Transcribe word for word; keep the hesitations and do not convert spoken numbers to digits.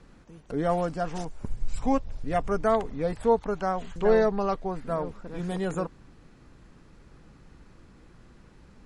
Я вам держу скот, я продав, яйцо продав, то я молоко здав, і мені зарплату.